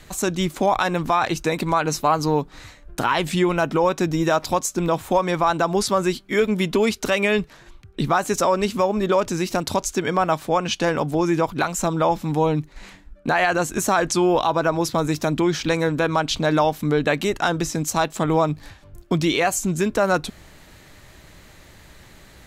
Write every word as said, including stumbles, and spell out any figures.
die vor einem war. Ich denke mal, das waren so dreihundert, vierhundert Leute, die da trotzdem noch vor mir waren. Da muss man sich irgendwie durchdrängeln. Ich weiß jetzt auch nicht, warum die Leute sich dann trotzdem immer nach vorne stellen, obwohl sie doch langsam laufen wollen. Naja, das ist halt so, aber da muss man sich dann durchschlängeln, wenn man schnell laufen will. Da geht ein bisschen Zeit verloren. Und die ersten sind dann natürlich...